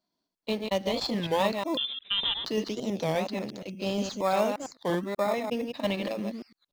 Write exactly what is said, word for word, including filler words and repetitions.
In addition, Michael shooting Dragon against Wales for bribing Cunningham.